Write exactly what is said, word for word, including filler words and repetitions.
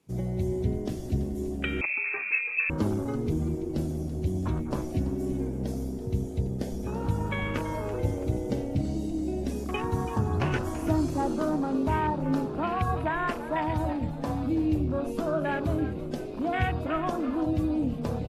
Senza domandarmi cosa sei, vivo solamente dietro lui.